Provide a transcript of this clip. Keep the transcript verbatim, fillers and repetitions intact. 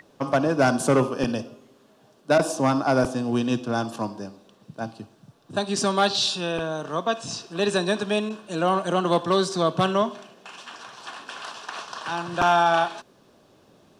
companies and sort of any. That's one other thing we need to learn from them. Thank you. Thank you so much, uh, Robert. Ladies and gentlemen, a round, a round of applause to our panel. And uh,